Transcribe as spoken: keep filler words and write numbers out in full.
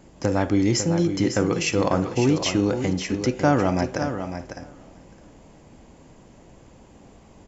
The library recently the library did a roadshow on Hoey Choo and Juthika Ramanathan.